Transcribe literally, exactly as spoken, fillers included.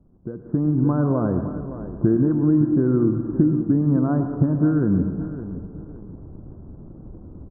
that changed my life to enable me to cease being an ice canter and